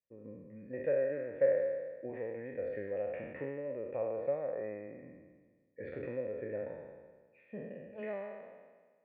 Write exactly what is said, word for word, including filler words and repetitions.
l'état d'esprit fait aujourd'hui, parce que voilà, tout, tout le monde parle de ça, et est-ce que tout le monde le fait bien? Non.